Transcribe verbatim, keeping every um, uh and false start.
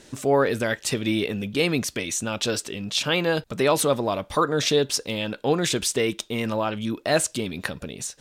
Four is their activity in the gaming space, not just in China, but they also have a lot of partnerships and ownership stake in a lot of U S gaming companies.